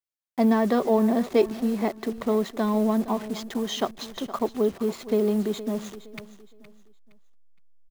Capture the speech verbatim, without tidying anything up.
Another owner said he had to close down one of his two shops to cope with his failing business.